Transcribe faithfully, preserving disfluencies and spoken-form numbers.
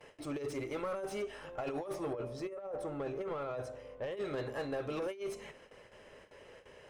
التي الإمارات الوصل والفزيرة ثم الإمارات، علما أن بلغيت